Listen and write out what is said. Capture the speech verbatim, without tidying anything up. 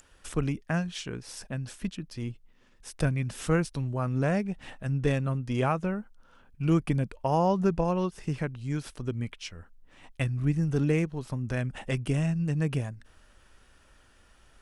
fully anxious and fidgety, standing first on one leg and then on the other, looking at all the bottles he had used for the mixture, and reading the labels on them again and again.